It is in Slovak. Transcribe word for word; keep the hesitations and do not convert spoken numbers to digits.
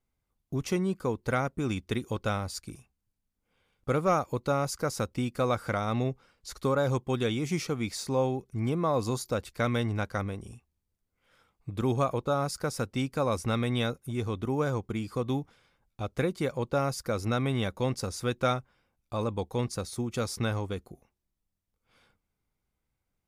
Učeníkov trápili tri otázky. Prvá otázka sa týkala chrámu, z ktorého podľa Ježišových slov nemal zostať kameň na kameni. Druhá otázka sa týkala znamenia jeho druhého príchodu a tretia otázka znamenia konca sveta alebo konca súčasného veku.